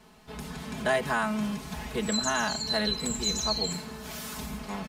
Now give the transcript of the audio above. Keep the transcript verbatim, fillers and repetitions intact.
ได้ทางเพจ Yamaha Thailand Racing Team ครับผม